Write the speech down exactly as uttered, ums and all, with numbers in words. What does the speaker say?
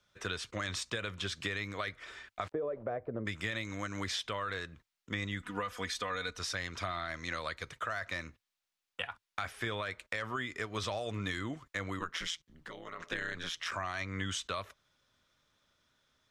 to this point instead of just getting like, I feel like back in the beginning when we started, me and you roughly started at the same time, you know, like at the Kraken. Yeah. I feel like every, it was all new and we were just going up there and just trying new stuff.